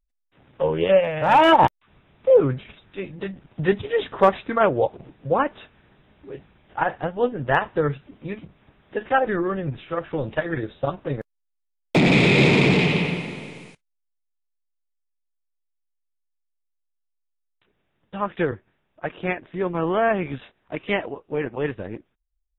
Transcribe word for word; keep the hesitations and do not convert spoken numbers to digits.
Oh yeah. Ah! Dude, did, did, did you just crush through my wall? What? I, I wasn't that thirsty. You, that's gotta be ruining the structural integrity of something. Doctor, I can't feel my legs. I can't. Wait, wait a second.